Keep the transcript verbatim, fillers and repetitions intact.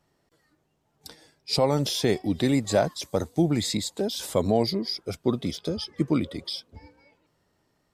Solen ser utilitzats per publicistes, famosos, esportistes i polítics.